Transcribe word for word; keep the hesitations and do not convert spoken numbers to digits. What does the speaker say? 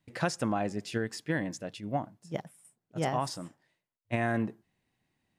customize it to your experience that you want. Yes. That's yes. awesome. And